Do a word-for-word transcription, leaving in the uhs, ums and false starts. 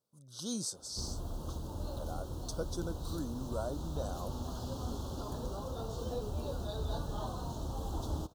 Jesus. And I touch and agree right now.